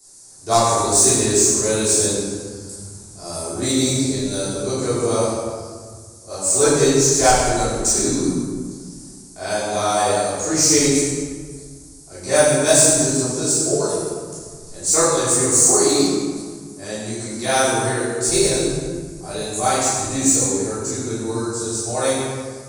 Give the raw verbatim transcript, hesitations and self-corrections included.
Doctor Licinius read us in uh, reading in the, the book of uh, uh, Philippians, chapter number two. And I appreciate, again, the messages of this morning. And certainly if you're free and you can gather here at ten, I'd invite you to do so. We heard two good words this morning.